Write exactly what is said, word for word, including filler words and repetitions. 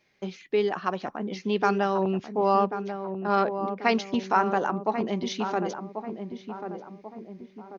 Beispiel habe ich auch eine Schneewanderung vor, äh, kein Skifahren, weil am Wochenende Skifahren ist